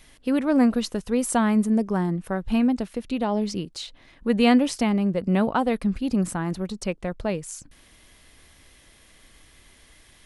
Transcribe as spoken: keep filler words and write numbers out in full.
He would relinquish the three signs in the Glen for a payment of fifty dollars each, with the understanding that no other competing signs were to take their place.